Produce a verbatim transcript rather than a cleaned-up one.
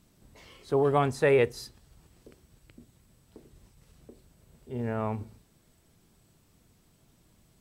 So we're going to say it's, you know,